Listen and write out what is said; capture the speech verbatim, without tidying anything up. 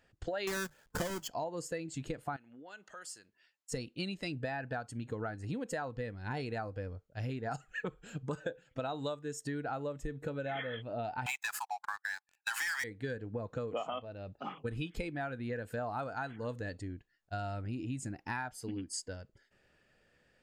player, coach, all those things. You can't find one person say anything bad about DeMeco Ryans. He went to Alabama. I hate Alabama. I hate Alabama. but but I love this dude. I loved him coming out of uh, I hate that football program. They're very, very good and well coached. Uh-huh. But um, when he came out of the N F L, I, I love that dude. Um, he, he's an absolute stud.